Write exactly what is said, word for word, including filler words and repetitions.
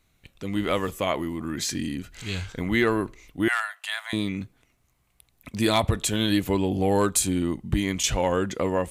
than we've ever thought we would receive. Yeah. And we are we are giving the opportunity for the Lord to be in charge of our